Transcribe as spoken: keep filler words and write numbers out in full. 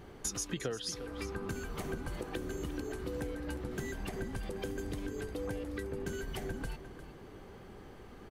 Speakers.